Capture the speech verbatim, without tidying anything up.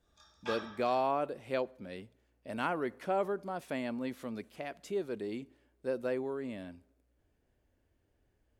But God helped me, and I recovered my family from the captivity that they were in.